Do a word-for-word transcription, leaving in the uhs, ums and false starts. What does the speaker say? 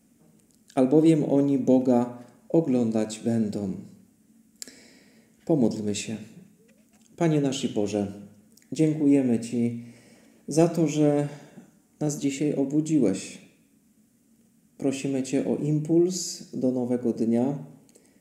albowiem oni Boga oglądać będą. Pomódlmy się. Panie nasz i Boże, dziękujemy Ci za to, że nas dzisiaj obudziłeś. Prosimy Cię o impuls do nowego dnia,